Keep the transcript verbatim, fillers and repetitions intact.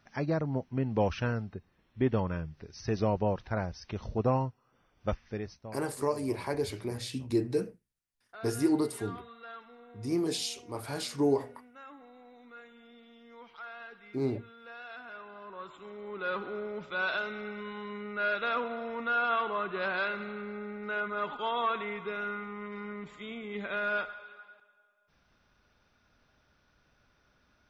اگر مؤمن باشند بدانند سزاوارتر است که خدا و فرستاد. انا في رايي الحاجه شكلها شيك جدا، بس دي اوضه فندق، دي مش ما فيهاش روح. امم ورسوله فأن له نار جهنم خالدا فيها.